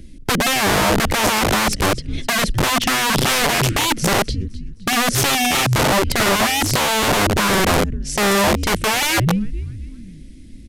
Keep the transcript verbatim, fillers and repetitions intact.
But now, because I ask it, and this portrait here reads it, you will see effort to erase all about it. So, to that,